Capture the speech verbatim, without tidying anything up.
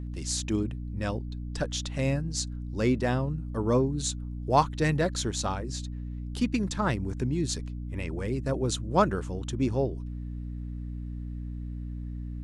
They stood, knelt, touched hands, lay down, arose, walked and exercised, keeping time with the music in a way that was wonderful to behold.